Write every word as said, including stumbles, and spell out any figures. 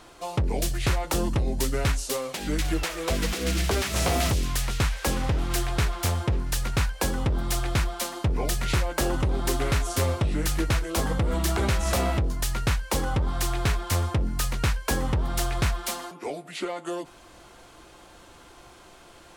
Don't be shy, girl, go bonanza. Shake your body like a belly dancer. Don't be shy, girl, go bonanza. Shake your body like a belly dancer. Don't be shy, girl.